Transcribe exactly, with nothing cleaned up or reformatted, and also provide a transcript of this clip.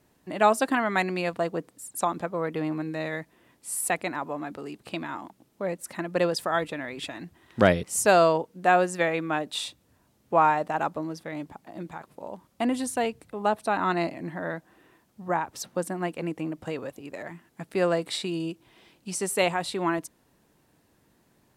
It also kind of reminded me of like what Salt and Pepper were doing when their second album, I believe, came out, where it's kind of, but it was for our generation. Right. So that was very much why that album was very imp- impactful. And it's just like Left Eye on it and her raps wasn't like anything to play with either. I feel like she used to say how she wanted to